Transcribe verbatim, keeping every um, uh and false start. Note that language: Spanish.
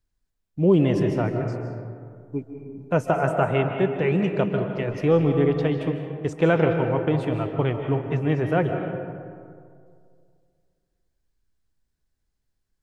muy necesarias. Hasta, hasta gente técnica, pero que ha sido de muy derecha, ha dicho, es que la reforma pensional, por ejemplo, es necesaria.